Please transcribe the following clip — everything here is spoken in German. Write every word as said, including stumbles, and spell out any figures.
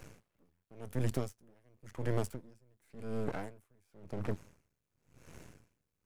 Natürlich, du hast während dem Studium hast du irrsinnig viele Einflüsse und dann gibt